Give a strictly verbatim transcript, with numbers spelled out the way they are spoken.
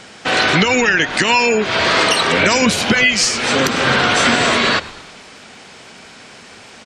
Nowhere to go. No space.